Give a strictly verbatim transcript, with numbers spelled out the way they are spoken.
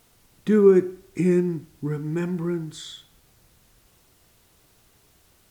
Do it in remembrance